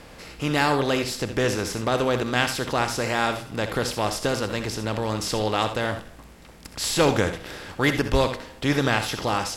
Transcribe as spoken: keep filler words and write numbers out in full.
He now relates to business. And by the way, the masterclass they have that Chris Voss does, I think is the number one sold out there. So good. Read the book, do the masterclass.